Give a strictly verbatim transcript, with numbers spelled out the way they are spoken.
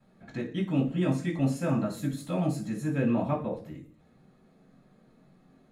y compris en ce qui concerne la substance des événements rapportés.